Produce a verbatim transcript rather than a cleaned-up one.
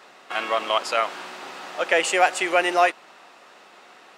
and run lights out. Okay, so you're actually running like